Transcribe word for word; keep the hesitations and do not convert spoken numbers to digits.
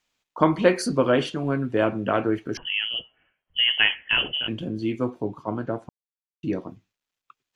Komplexe Berechnungen werden dadurch beschleunigt, während zeitintensive Programme davon profitieren.